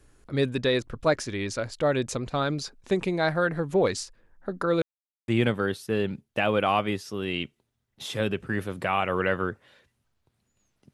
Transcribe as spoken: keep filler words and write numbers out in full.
Amid the day's perplexities, I started sometimes thinking I heard her voice, her girlish... The universe, uh, that would obviously show the proof of God or whatever.